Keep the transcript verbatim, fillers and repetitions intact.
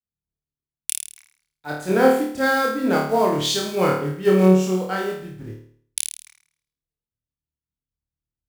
Atena fitaa bi na ball hyɛ mu a ewiem nso ayɛ bibire.